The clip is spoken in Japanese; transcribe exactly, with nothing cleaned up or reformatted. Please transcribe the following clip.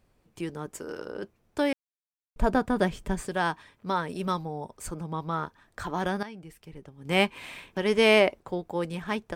っていうのはずっとただただひたすら、まあ今もそのまま変わらないんですけれどもね。それで高校に入った